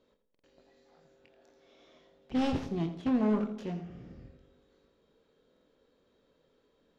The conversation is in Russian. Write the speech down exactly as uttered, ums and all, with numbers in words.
Песня Тимурки.